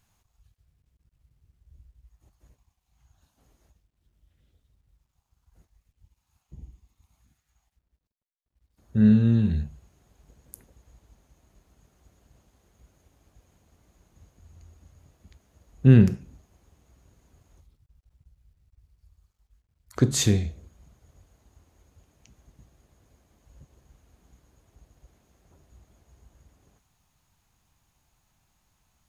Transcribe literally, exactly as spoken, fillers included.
음, 음, 그치.